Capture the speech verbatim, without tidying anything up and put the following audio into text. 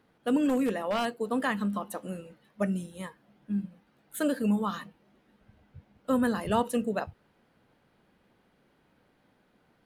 แล้วมึงรู้อยู่แล้วว่ากูต้องการคำตอบจากมึงวันนี้อ่ะอืมซึ่งก็คือเมื่อวานเออมันหลายรอบจนกูแบบ